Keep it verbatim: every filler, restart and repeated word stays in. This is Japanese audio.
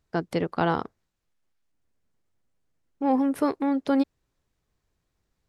使ってるから、もうほんと、本当に